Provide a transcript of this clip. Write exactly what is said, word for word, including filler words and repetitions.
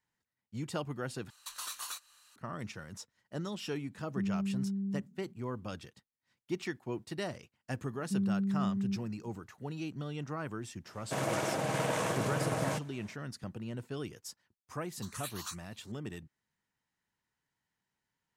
You tell Progressive car insurance, and they'll show you coverage options that fit your budget. Get your quote today at Progressive dot com to join the over twenty-eight million drivers who trust Progressive. Progressive Casualty Insurance Company and Affiliates. Price and coverage match limited.